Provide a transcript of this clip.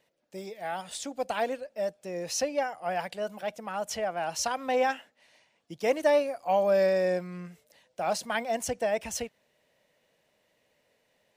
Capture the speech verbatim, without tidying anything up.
Det er super dejligt at øh, se jer, og jeg har glædet mig rigtig meget til at være sammen med jer igen i dag. Og øh, der er også mange ansigter, jeg ikke har set.